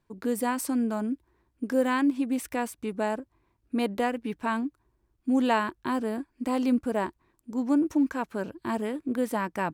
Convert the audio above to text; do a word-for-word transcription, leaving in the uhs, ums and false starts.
गोजा चन्दन, गोरान हिबिस्कास बिबार, मेद्दार बिफां, मुला आरो दालिमफोरा गुबुन फुंखाफोर आरो गोजा गाब।